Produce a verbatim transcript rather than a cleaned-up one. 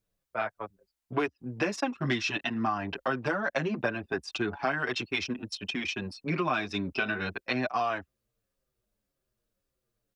back on this. With this information in mind, are there any benefits to higher education institutions utilizing generative A I?